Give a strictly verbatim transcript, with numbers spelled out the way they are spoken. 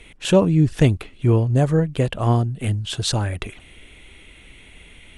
So you think you'll never get on in society.